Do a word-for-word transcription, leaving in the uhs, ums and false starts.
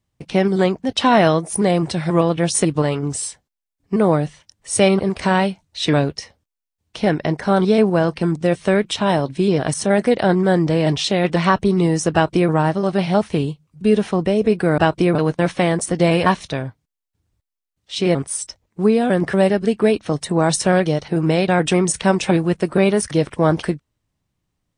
Kim linked the child's name to her older siblings, North, Zayn and Kai, she wrote. Kim and Kanye welcomed their third child via a surrogate on Monday and shared the happy news about the arrival of a healthy, beautiful baby girl about the year with their fans the day after. She announced, "We are incredibly grateful to our surrogate who made our dreams come true with the greatest gift one could